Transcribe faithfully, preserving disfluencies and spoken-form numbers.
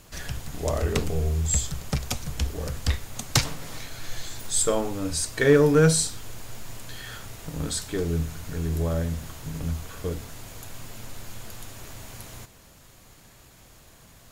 variables work. So I'm gonna scale this. I'm gonna scale it really wide. I'm gonna put